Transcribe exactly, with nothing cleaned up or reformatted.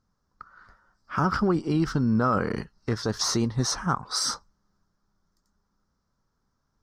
How can we even know if they've seen his house?